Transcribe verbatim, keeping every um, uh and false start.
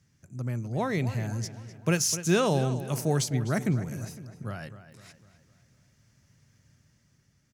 the Mandalorian has, but it's still a force to be reckoned with. Right.